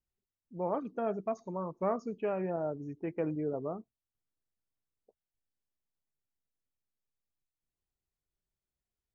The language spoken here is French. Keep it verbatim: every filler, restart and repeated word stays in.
Bon, je te, je passe comment en France? Tu as eu à visiter quel lieu là-bas?